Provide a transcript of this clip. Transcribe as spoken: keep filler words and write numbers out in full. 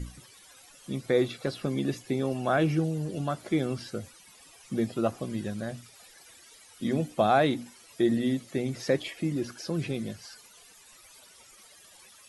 impede que as famílias tenham mais de um, uma criança dentro da família, né? E um pai, ele tem sete filhas que são gêmeas.